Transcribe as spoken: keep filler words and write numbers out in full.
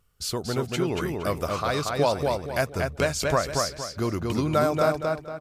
Assortment, Assortment of jewelry of the, of the highest, highest quality, quality at the, at the best, best price. price. Go to Blue Nile dot com.